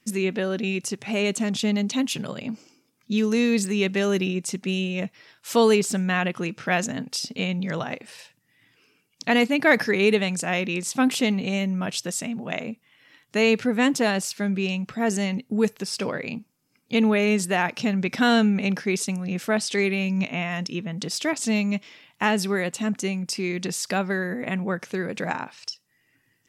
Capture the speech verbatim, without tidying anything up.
the ability to pay attention intentionally. You lose the ability to be fully somatically present in your life. And I think our creative anxieties function in much the same way. They prevent us from being present with the story in ways that can become increasingly frustrating and even distressing as we're attempting to discover and work through a draft.